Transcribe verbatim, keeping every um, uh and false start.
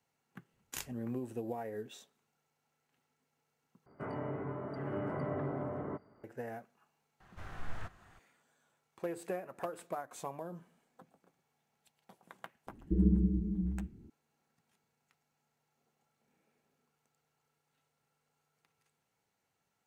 and remove the wires like that. Place that in a parts box somewhere.